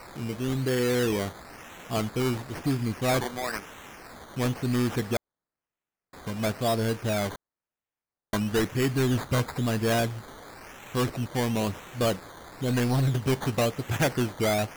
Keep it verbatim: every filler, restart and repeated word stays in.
in the Green Bay area on Thursday, excuse me, Friday morning, once the news had got from my father's house. Um, they paid their respects to my dad, first and foremost, but then they wanted a bit about the Packers draft.